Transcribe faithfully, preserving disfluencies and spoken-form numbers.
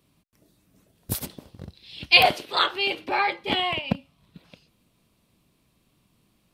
It's Fluffy's birthday!